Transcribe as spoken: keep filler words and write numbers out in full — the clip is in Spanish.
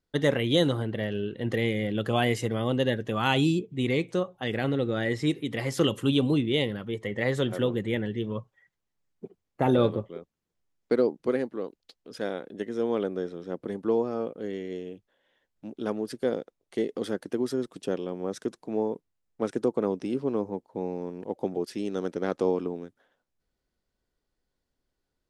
Mete rellenos entre, el, entre lo que va a decir, me va a entender, te va ahí directo al grano lo que va a decir y tras eso lo fluye muy bien en la pista y tras eso el flow Claro, que tiene el tipo. Está claro, loco. claro. Pero, por ejemplo, o sea, ya que estamos hablando de eso, o sea, por ejemplo, vos, ah, eh, mu- la música que, o sea, ¿qué te gusta escucharla? Más que t- como, más que todo con audífonos o con, o con bocina, meterla a todo volumen.